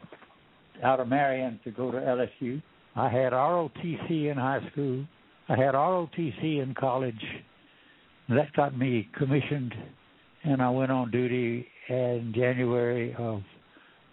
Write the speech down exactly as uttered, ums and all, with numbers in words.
out of Marion to go to L S U. I had R O T C in high school. I had R O T C in college. That got me commissioned, and I went on duty in January of